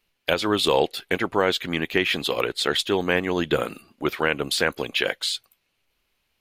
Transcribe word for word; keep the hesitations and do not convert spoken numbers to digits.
As a result, enterprise communications audits are still manually done, with random sampling checks.